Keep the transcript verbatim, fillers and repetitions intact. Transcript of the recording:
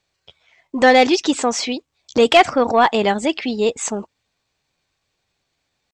Dans la lutte qui s'ensuit, les quatre rois et leurs écuyers sont